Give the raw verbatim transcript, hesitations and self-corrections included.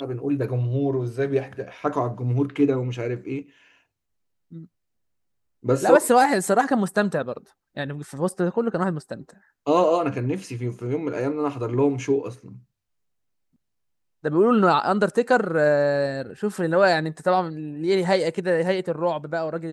بنقول ده جمهور وازاي بيضحكوا على الجمهور كده ومش عارف ايه. بس لا هو بس واحد الصراحه كان مستمتع برضه، يعني في وسط ده كله كان واحد مستمتع. اه اه انا كان نفسي في, في يوم من الايام ان انا احضر لهم شو اصلا. ده بيقولوا انه اندرتيكر، آه، شوف اللي هو يعني انت طبعا ليه هيئه كده، هيئه الرعب بقى، والراجل